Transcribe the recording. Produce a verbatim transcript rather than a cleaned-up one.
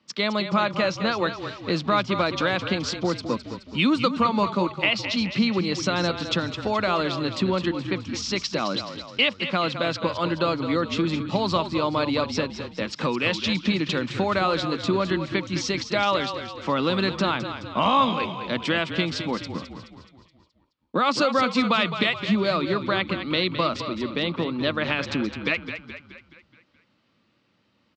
Gambling Podcast Network is brought to you by DraftKings Sportsbook. Use the promo code S G P when you sign up to turn four dollars into two hundred fifty-six dollars. If the college basketball underdog of your choosing pulls off the almighty upset, that's code S G P to turn four dollars into two hundred fifty-six dollars for a limited time, only at DraftKings Sportsbook. We're also brought to you by BetQL. Your bracket may bust, but your bankroll never has to. It's Bet.